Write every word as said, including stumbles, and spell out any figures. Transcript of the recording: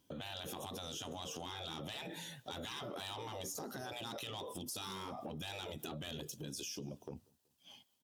לפחות איזה שבוע, שבועיים לאבן. אגב, היום המשחק היה נראה כאילו הקבוצה עודנה מתאבלת באיזשהו מקום.